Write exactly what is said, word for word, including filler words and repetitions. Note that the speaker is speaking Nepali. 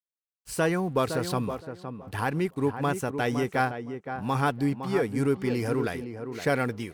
सयौँ वर्षसम्म धार्मिक रूपमा सताइएका महाद्वीपीय युरोपेलीहरूलाई शरण दियो।